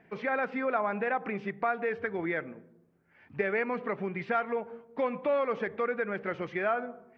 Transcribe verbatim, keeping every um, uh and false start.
social ha sido la bandera principal de este gobierno. Debemos profundizarlo con todos los sectores de nuestra sociedad